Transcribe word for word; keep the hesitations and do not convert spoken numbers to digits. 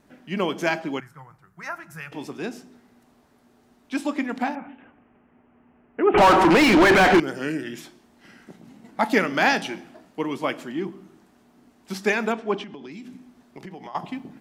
you know exactly what he's going through. We have examples of this. Just look in your past. It was hard for me way back in the eighties. I can't imagine what it was like for you to stand up for what you believe when people mock you.